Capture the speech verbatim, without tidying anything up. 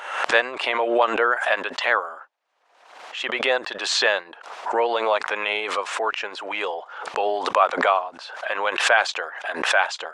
Then came a wonder and a terror. She began to descend, rolling like the nave of fortune's wheel, bowled by the gods, and went faster and faster.